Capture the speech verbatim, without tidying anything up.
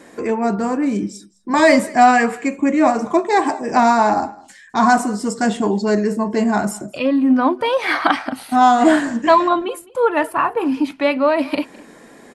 Eu adoro isso. Mas ah, eu fiquei curiosa. Qual que é a, ra- a, a raça dos seus cachorros? Ou eles não têm raça? Ele não tem raça. Ah, São uma mistura, sabe? A gente pegou ele.